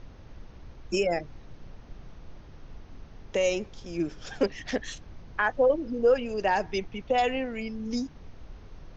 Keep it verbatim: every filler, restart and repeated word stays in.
Yeah, thank you. At home, you know, you would have been preparing really